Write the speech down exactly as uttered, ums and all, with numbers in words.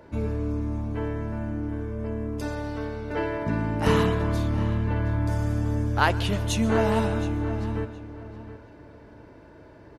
I kept you out.